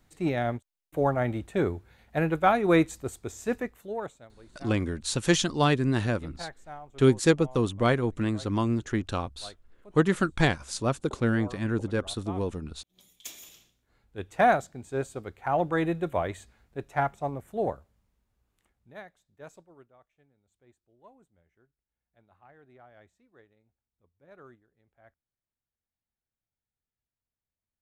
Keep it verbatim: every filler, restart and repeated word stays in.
T M four ninety-two, and it evaluates the specific floor assembly. Lingered sufficient light in the heavens to exhibit those bright openings among the treetops, where different paths left the clearing to enter the depths of the wilderness. The test consists of a calibrated device that taps on the floor. Next, decibel reduction in the space below is measured, and the higher the I I C rating, the better your impact.